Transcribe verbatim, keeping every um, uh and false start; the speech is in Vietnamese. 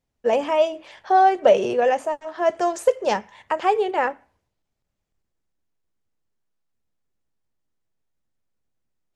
lại hay hơi bị gọi là sao, hơi toxic nhỉ, anh thấy như thế nào?